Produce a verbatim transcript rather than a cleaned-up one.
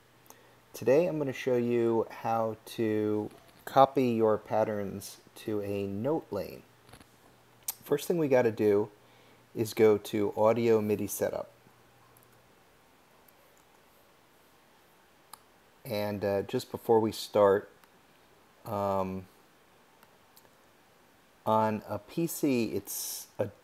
Today I'm going to show you how to copy your patterns to a note lane. First thing we got to do is go to Audio MIDI Setup. And uh, just before we start, um, on a P C it's a